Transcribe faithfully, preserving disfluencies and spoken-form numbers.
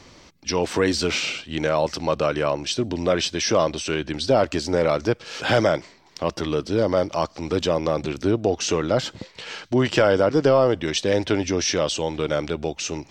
Joe Frazier yine altın madalya almıştır. Bunlar işte şu anda söylediğimizde herkesin herhalde hemen hatırladığı, hemen aklında canlandırdığı boksörler. Bu hikayelerde devam ediyor. İşte Anthony Joshua son dönemde boksun